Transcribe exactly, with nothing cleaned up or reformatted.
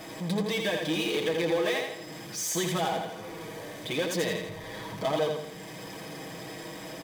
ধুতিটা কি এটাকে বলে সিফাত ঠিক আছে তাহলে